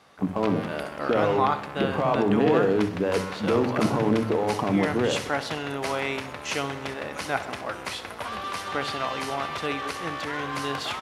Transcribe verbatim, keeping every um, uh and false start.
components. Uh, or so unlock the, the problem the door. is that so, those components uh, all come with risk. You're just pressing it away, showing you that nothing works. Press it all you want until you enter in this